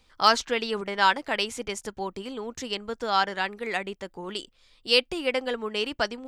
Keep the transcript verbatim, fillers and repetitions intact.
ஆஸ்திரேலியாவுடனான கடைசி டெஸ்ட் போட்டியில் நூற்று எண்பத்து ஆறு ரன்கள் அடித்த கோலி எட்டு இடங்கள் முன்னேறி பதிமூன்று